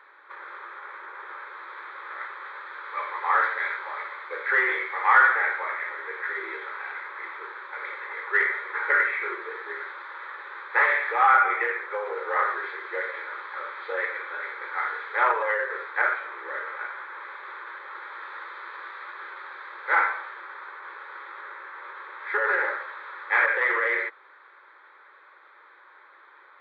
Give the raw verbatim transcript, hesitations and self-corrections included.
Well, from our standpoint, the treaty, from our standpoint, anyway, the treaty is a national piece of, I mean, the agreement, the very sure the agreement. Thank God we didn't go with Roger's suggestion of, of saying and sending to Congress. Mel Laird was absolutely right on that. Yeah. Sure they are. And if they raise